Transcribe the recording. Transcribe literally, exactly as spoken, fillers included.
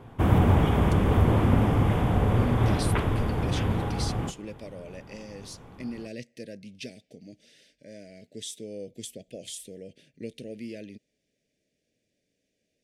Un testo che mi piace moltissimo sulle parole è, è nella lettera di Giacomo, eh, questo, questo apostolo, lo trovi all'interno